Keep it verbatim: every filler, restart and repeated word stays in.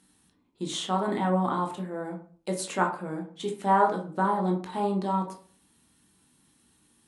He shot an arrow after her. It struck her. She felt a violent pain dart